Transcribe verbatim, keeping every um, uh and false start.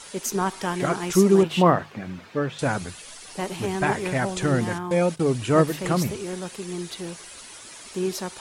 It's not done in isolation. Got true to its mark, and the first Sabbath, that hand with back half turned, and failed to observe it coming. That you're looking into. These are